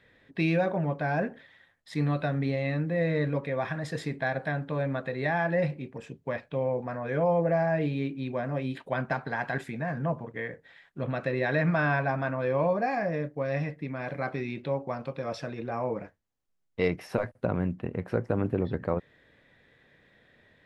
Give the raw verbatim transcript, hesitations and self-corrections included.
activa como tal, sino también de lo que vas a necesitar tanto en materiales y por supuesto mano de obra y, y bueno, y cuánta plata al final, ¿no? Porque los materiales más la mano de obra, eh, puedes estimar rapidito cuánto te va a salir la obra. Exactamente, exactamente lo que acabo